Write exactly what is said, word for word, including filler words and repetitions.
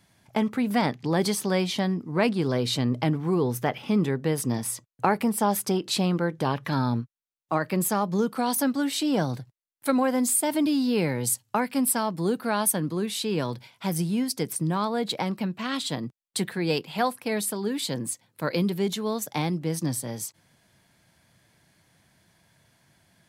and prevent legislation, regulation, and rules that hinder business. Arkansas State Chamber dot com. Arkansas Blue Cross and Blue Shield. For more than seventy years, Arkansas Blue Cross and Blue Shield has used its knowledge and compassion to create healthcare solutions for individuals and businesses.